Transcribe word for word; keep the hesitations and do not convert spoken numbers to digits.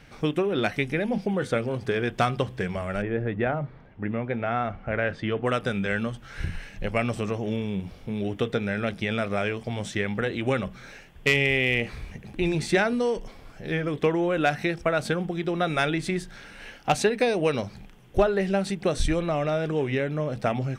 Doctor Velázquez, queremos conversar con usted de tantos temas, ¿verdad? Y desde ya, primero que nada, agradecido por atendernos. Es para nosotros un, un gusto tenerlo aquí en la radio, como siempre. Y bueno, eh, iniciando, eh, doctor Hugo Velázquez, para hacer un poquito un análisis acerca de, bueno, cuál es la situación ahora del gobierno. Estamos